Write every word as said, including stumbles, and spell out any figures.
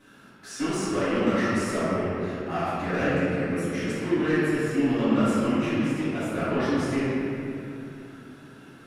Все свое ношу с собой, а в геральдике это существо является символом настойчивости, осторожности